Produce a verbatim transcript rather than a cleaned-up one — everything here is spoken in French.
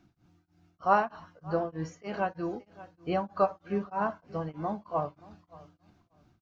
Rare dans le cerrado et encore plus rare dans les mangroves.